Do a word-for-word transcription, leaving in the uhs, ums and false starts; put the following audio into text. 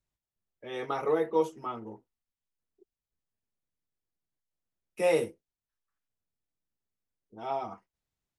Eh, Marruecos, mango. ¿Qué? Ah.